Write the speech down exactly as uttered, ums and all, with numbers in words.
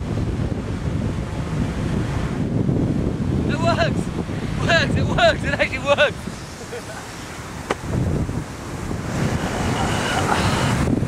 It works! It works, it works, it actually works!